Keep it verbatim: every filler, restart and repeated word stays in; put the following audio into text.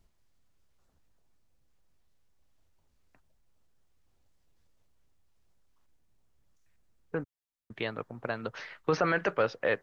Entiendo, comprendo. Justamente, pues, eh,